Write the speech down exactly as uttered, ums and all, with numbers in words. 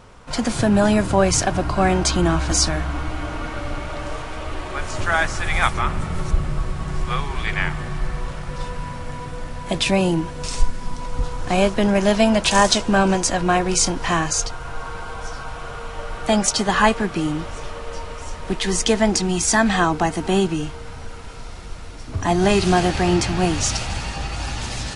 To the familiar voice of a quarantine officer. Let's try sitting up, huh? Slowly now. A dream. I had been reliving the tragic moments of my recent past. Thanks to the hyperbeam, which was given to me somehow by the baby, I laid Mother Brain to waste.